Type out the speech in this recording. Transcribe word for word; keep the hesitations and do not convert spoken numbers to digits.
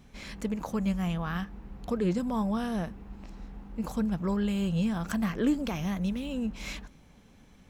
จะเป็นคนยังไงวะคนอื่นจะมองว่าเป็นคนแบบโลเลอย่างนี้เหรอขนาดเรื่องใหญ่ขนาดนี้ไม่